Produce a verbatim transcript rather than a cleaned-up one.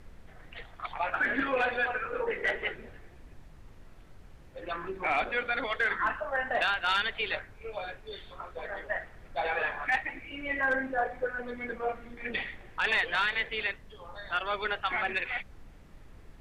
ദാനശീല അല്ലെ ദാനശീലൻ സർവഗുണ സമ്പന്നൻ